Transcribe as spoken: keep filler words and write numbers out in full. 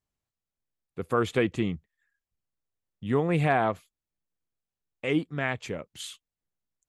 the first eighteen, you only have eight matchups